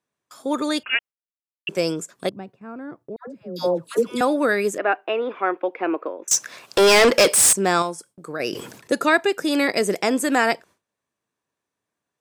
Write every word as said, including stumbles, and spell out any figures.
totally things like my counter or table with no worries about any harmful chemicals. And it smells great. The carpet cleaner is an enzymatic